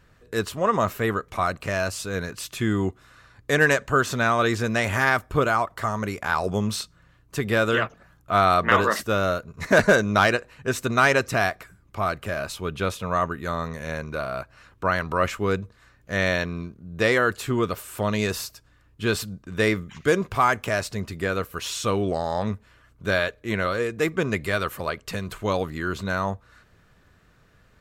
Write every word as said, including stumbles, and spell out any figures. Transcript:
It's one of my favorite podcasts, and it's two internet personalities, and they have put out comedy albums together. Yeah. Uh, but it's the night it's the Night Attack podcast with Justin Robert Young and uh, Brian Brushwood, and they are two of the funniest. Just they've been podcasting together for so long that, you know, they've been together for like ten, twelve years now.